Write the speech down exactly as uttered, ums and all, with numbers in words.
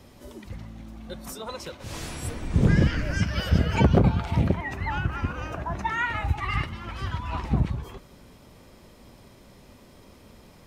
普通の話だった。